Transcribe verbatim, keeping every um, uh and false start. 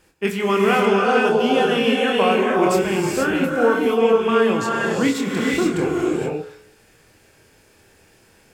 If you unravel all the D N A in your body, it would span thirty-four billion miles, reaching to Pluto.